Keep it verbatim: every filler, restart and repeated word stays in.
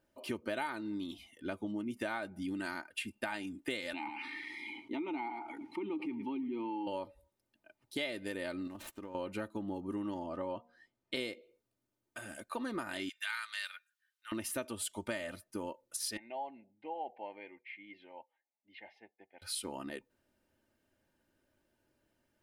che per anni la comunità di una città intera. E allora quello che voglio chiedere al nostro Giacomo Brunoro è eh, come mai Dahmer non è stato scoperto se non dopo aver ucciso diciassette persone?